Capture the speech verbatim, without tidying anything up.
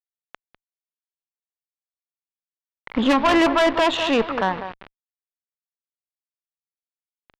Его либо это ошибка?